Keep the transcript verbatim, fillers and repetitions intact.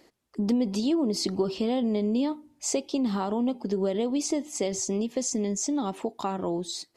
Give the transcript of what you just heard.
Ddem-d yiwen seg wakraren-nni, sakin Haṛun akked warraw-is ad ssersen ifassen-nsen ɣef uqerru-s.